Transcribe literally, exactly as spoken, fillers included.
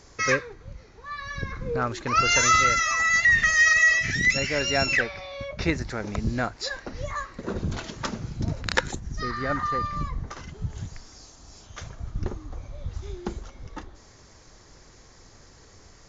A bit? No, I'm just going to put that in here. There goes the antic. Kids are driving me nuts. See the antic.